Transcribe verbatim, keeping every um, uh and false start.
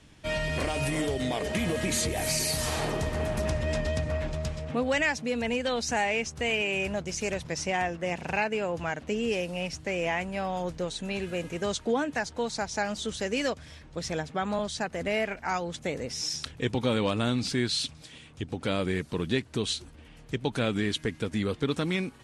Radio Martí Noticias. Muy buenas, bienvenidos a este noticiero especial de Radio Martí en este año dos mil veintidós. ¿Cuántas cosas han sucedido? Pues se las vamos a tener a ustedes. Época de balances, época de proyectos, época de expectativas, pero también